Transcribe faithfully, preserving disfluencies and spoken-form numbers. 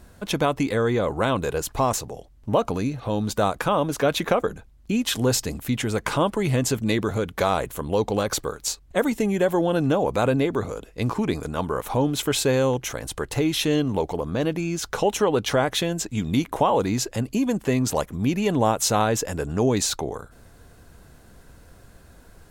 much about the area around it as possible. Luckily, Homes dot com has got you covered. Each listing features a comprehensive neighborhood guide from local experts. Everything you'd ever want to know about a neighborhood, including the number of homes for sale, transportation, local amenities, cultural attractions, unique qualities, and even things like median lot size and a noise score.